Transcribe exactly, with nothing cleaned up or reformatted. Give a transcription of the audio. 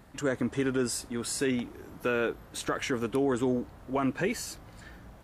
To our competitors, you'll see the structure of the door is all one piece.